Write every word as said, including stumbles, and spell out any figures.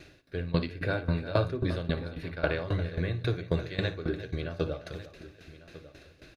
Per modificare un dato bisogna modificare ogni elemento che contiene quel determinato dato.